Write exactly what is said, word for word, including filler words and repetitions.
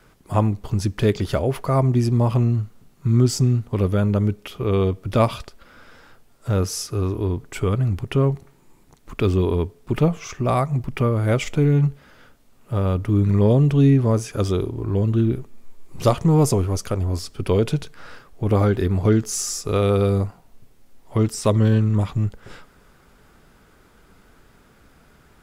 haben im Prinzip tägliche Aufgaben, die sie machen müssen oder werden damit äh, bedacht. Es äh, Churning, Butter, Butter, also äh, Butter schlagen, Butter herstellen, äh, doing Laundry, weiß ich, also Laundry sagt mir was, aber ich weiß gar nicht, was es bedeutet. Oder halt eben Holz, äh, Holz sammeln, machen.